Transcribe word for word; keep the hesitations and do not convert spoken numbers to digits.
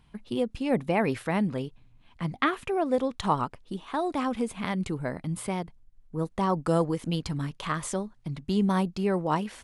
he appeared very friendly, and after a little talk he held out his hand to her and said, "Wilt thou go with me to my castle and be my dear wife?"